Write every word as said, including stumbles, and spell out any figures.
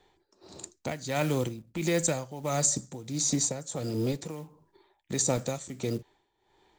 Ka jalo re ipiletsa go ba sepodisi sa Tshwane Metro le South African